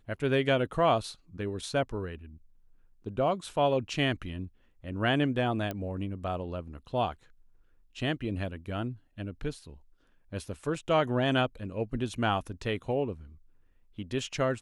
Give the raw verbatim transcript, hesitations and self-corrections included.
After they got across, they were separated. The dogs followed Champion and ran him down that morning about eleven o'clock. Champion had a gun and a pistol. As the first dog ran up and opened his mouth to take hold of him, he discharged